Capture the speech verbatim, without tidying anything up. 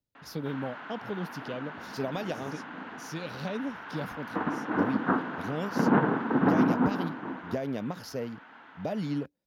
personnellement impronosticable. C'est normal, il y a Reims. C'est, c'est Rennes qui affronte Reims. Oui, Reims gagne à Paris, gagne à Marseille, bat Lille,